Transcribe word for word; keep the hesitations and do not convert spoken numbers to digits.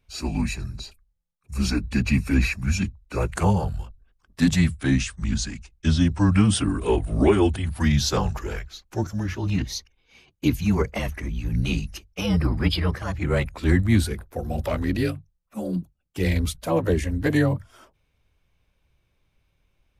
solutions. Visit digifish music dot com. Digifish Music is a producer of royalty-free soundtracks for commercial use. If you are after unique and original copyright-cleared music for multimedia, film, games, television, video,